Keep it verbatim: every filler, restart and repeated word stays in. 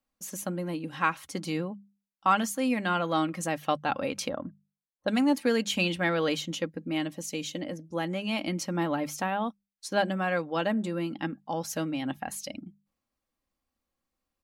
this is something that you have to do, honestly, you're not alone because I felt that way too. Something that's really changed my relationship with manifestation is blending it into my lifestyle so that no matter what I'm doing, I'm also manifesting.